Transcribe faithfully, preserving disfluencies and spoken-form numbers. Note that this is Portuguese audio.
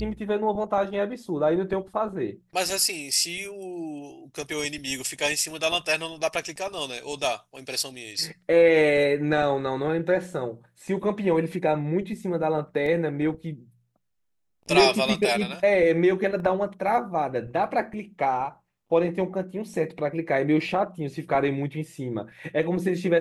time tiver numa vantagem absurda, aí não tem o que fazer. Mas assim, se o, o campeão inimigo ficar em cima da lanterna, não dá pra clicar não, né? Ou dá? Uma impressão minha isso. É, não, não, não é impressão. Se o campeão ele ficar muito em cima da lanterna, meio que meio que Trava a fica lanterna, né? é, meio que ela dá uma travada. Dá pra clicar, porém tem um cantinho certo pra clicar. É meio chatinho se ficarem muito em cima. É como se eles estivessem